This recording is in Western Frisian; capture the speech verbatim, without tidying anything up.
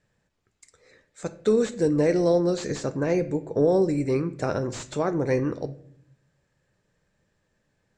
Foar tûzenen Nederlanners is dat nije boek oanlieding ta in stoarmrinnen op